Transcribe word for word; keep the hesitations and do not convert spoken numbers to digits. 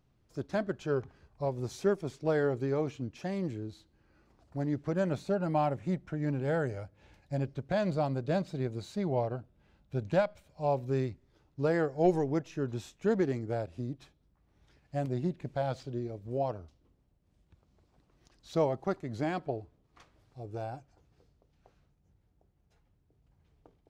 The temperature of the surface layer of the ocean changes when you put in a certain amount of heat per unit area, and it depends on the density of the seawater, the depth of the layer over which you're distributing that heat, and the heat capacity of water. So a quick example of that.